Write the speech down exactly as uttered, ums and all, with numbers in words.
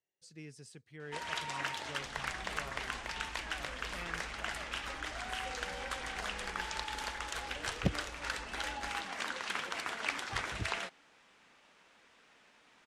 diversity is a superior economic growth. And